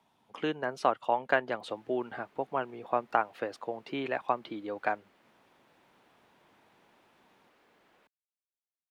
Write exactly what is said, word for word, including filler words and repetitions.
คลื่นนั้นสอดคล้องกันอย่างสมบูรณ์หากพวกมันมีความต่างเฟสคงที่และความถี่เดียวกัน